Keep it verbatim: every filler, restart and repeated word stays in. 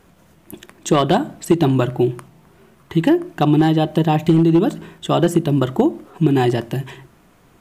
चौदह सितंबर को। ठीक है, कब मनाया जाता है राष्ट्रीय हिंदी दिवस? चौदह सितंबर को मनाया जाता है।